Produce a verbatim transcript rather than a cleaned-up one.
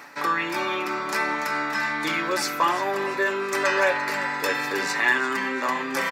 Green. He was found in the wreck with his hand on the